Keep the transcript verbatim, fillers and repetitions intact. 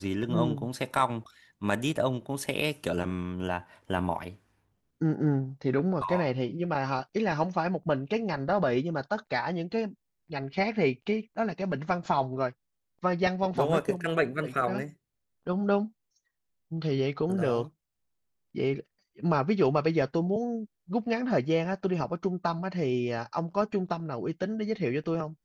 gì lưng ông Ừ. cũng sẽ cong, mà đít ông cũng sẽ kiểu làm là là mỏi. Ừ, ừ, thì đúng rồi, cái này thì nhưng mà hả, ý là không phải một mình cái ngành đó bị, nhưng mà tất cả những cái ngành khác thì cái đó là cái bệnh văn phòng rồi, và văn văn Đúng phòng nói rồi, cái chung căn bệnh văn bị cái phòng đó. ấy. Đúng, đúng, thì vậy cũng được. Đó. Vậy mà ví dụ mà bây giờ tôi muốn rút ngắn thời gian á, tôi đi học ở trung tâm á, thì à, ông có trung tâm nào uy tín để giới thiệu cho tôi không?